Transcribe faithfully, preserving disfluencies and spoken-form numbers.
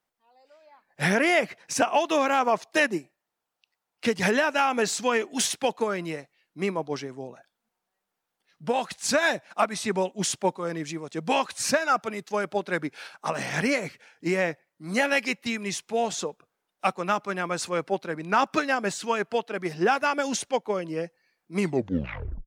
Hriech sa odohráva vtedy, keď hľadáme svoje uspokojenie mimo Božej vôle. Boh chce, aby si bol uspokojený v živote. Boh chce naplniť tvoje potreby, ale hriech je nelegitímny spôsob, ako naplňame svoje potreby. Naplňame svoje potreby, hľadáme uspokojenie mimo Boha.